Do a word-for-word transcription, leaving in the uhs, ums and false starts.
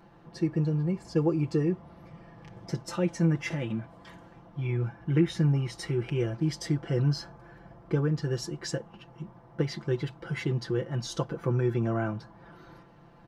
two pins underneath. So what you do to tighten the chain, you loosen these two here. These two pins go into this, except basically just push into it and stop it from moving around.